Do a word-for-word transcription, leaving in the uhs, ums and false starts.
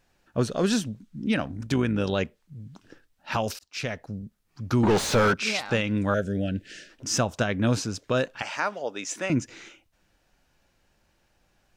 I was, I was just, you know, doing the like health check Google search yeah. thing where everyone self-diagnoses, but I have all these things.